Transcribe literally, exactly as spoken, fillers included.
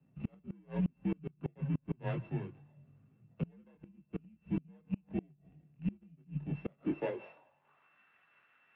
Sacrifice.